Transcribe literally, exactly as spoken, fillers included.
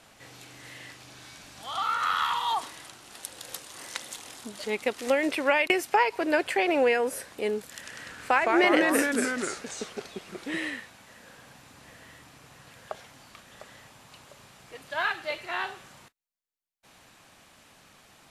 Jacob learned to ride his bike with no training wheels in five, five minutes. minutes. Good job, Jacob.